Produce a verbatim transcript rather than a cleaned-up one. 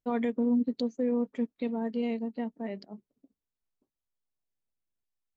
Order करूंगी तो फिर वो ट्रिप के बाद ही आएगा, क्या फायदा।